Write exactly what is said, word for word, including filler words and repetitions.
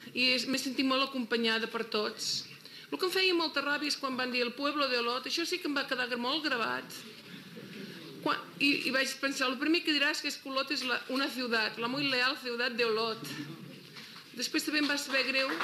i m'he sentit molt acompanyada per tots. El que em feia molta ràbia és quan van dir el Pueblo de Olot, això sí que em va quedar molt gravat. I vaig pensar, el primer que diràs que és que Olot és una ciutat, la muy leal ciutat de Olot. Després també em va saber greu